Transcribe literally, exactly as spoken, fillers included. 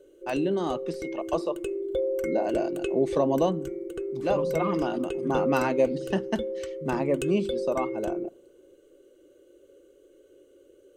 قال لنا قصه رقاصه. لا لا لا وفي رمضان وفي لا بصراحه ما رمضان ما ما, ما عجبني ما عجبنيش بصراحه. لا لا